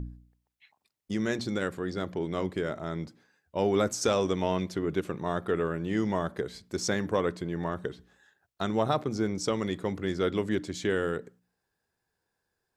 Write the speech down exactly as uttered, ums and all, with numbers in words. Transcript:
You mentioned there, for example, Nokia and, oh, let's sell them on to a different market or a new market, the same product to a new market. And what happens in so many companies, I'd love you to share